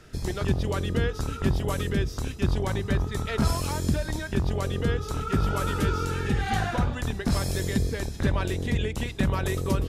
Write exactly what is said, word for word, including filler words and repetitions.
Me not get you are the best, yes you are the best, yes you are the best in any. I'm telling you, yes you are the best, yes you are the best. If you keep on reading, make man them get set. Them a lick it, lick it, them a lick gun.